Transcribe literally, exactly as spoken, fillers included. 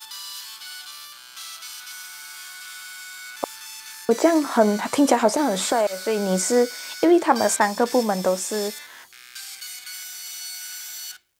我这样很听起来好像很帅，所以你是因为他们三个部门都是